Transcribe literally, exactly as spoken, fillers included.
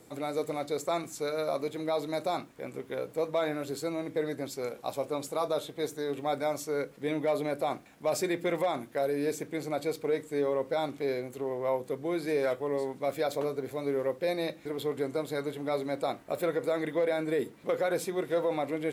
Organizatul în acest an să aducem gazul metan, pentru că tot banii noștri sunt, nu ne permitem să asfaltăm strada și peste jumătate de an să venim gazul metan. Vasile Pirvan, care este prins în acest proiect european pentru autobuze, acolo va fi asfaltată pe fonduri europene, trebuie să urgentăm să ne aducem gazul metan. La fel, capitan Grigore Andrei, pe care sigur că vom ajunge